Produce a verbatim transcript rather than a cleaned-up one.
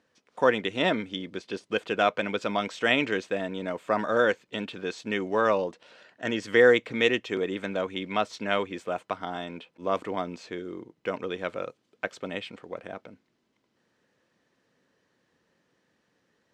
according to him, he was just lifted up and was among strangers then, you know, from Earth into this new world. And he's very committed to it, even though he must know he's left behind loved ones who don't really have an explanation for what happened.